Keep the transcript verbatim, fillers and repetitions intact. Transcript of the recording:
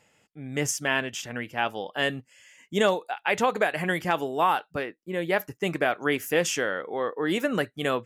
mismanaged Henry Cavill. And, you know, I talk about Henry Cavill a lot, but, you know, you have to think about Ray Fisher or or even like, you know,